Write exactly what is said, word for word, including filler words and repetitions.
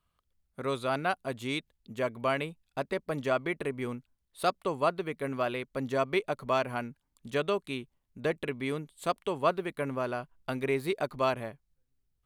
ਰੋਜ਼ਾਨਾ ਅਜੀਤ, ਜਗਬਾਣੀ ਅਤੇ ਪੰਜਾਬੀ ਟ੍ਰਿਬਿਊਨ ਸਭ ਤੋਂ ਵੱਧ ਵਿਕਣ ਵਾਲੇ ਪੰਜਾਬੀ ਅਖ਼ਬਾਰ ਹਨ, ਜਦੋਂ ਕਿ ਦ ਟ੍ਰਿਬਿਊਨ ਸਭ ਤੋਂ ਵੱਧ ਵਿਕਣ ਵਾਲਾ ਅੰਗਰੇਜ਼ੀ ਅਖ਼ਬਾਰ ਹੈ।